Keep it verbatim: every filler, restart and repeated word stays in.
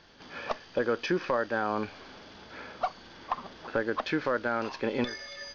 If I go too far down, if I go too far down, it's going to inter